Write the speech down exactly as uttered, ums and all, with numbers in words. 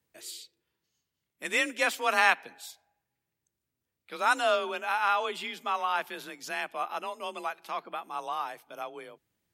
Yes. And then guess what happens? Because I know, and I always use my life as an example. I don't normally like to talk about my life, but I will.